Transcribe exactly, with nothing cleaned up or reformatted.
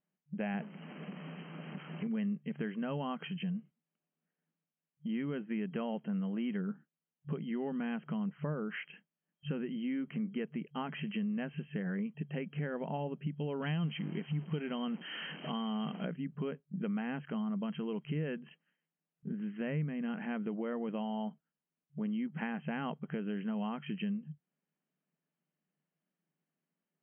that when if there's no oxygen, you as the adult and the leader put your mask on first so that you can get the oxygen necessary to take care of all the people around you. If you put it on, uh, if you put the mask on a bunch of little kids, they may not have the wherewithal when you pass out because there's no oxygen